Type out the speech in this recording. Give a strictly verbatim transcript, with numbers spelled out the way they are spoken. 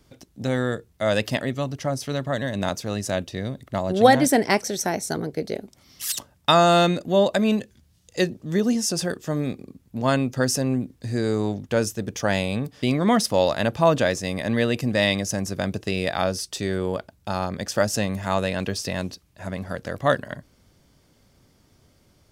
They're, uh, they can't rebuild the trust for their partner, and that's really sad too, acknowledging What that. is an exercise someone could do? Um, well, I mean, it really has to start from one person who does the betraying, being remorseful and apologizing and really conveying a sense of empathy as to um, expressing how they understand having hurt their partner.